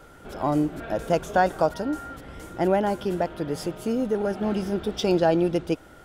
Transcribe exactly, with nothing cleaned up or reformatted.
On uh, textile cotton, and when I came back to the city, there was no reason to change. I knew that